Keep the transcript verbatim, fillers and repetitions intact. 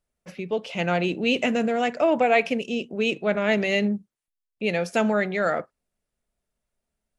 people cannot eat wheat. And then they're like, oh, but I can eat wheat when I'm in, you know, somewhere in Europe.